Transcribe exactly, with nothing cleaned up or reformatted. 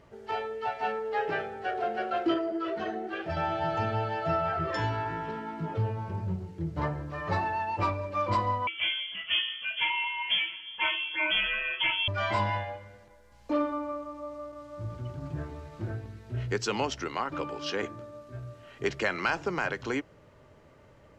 It's a most remarkable shape. It can mathematically